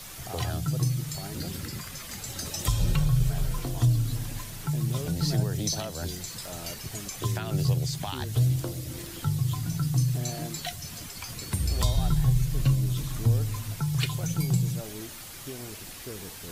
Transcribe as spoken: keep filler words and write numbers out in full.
Um, but if you find them, and you see where he's hovering. Uh, he found his little spot. And while I'm hesitant to use this word, the question is, is are we dealing with a predator?